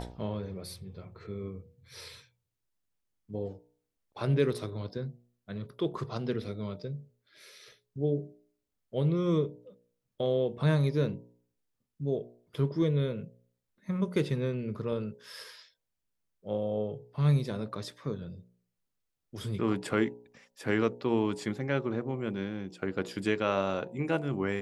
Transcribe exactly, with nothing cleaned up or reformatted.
어, 네, 맞습니다. 그, 뭐, 반대로 작용하든, 아니면 또 그 반대로 작용하든, 뭐, 어느, 어, 방향이든, 뭐, 결국에는 행복해지는 그런, 어, 방향이지 않을까 싶어요, 저는. 또 웃으니까. 저희 저희가 또 지금 생각을 해보면은 저희가 주제가 인간은 왜